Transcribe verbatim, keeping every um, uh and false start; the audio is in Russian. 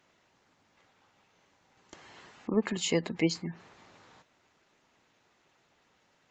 Выключи эту песню.